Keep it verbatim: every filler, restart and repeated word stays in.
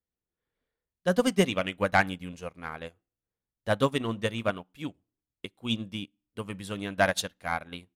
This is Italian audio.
Da dove derivano i guadagni di un giornale? Da dove non derivano più e quindi dove bisogna andare a cercarli?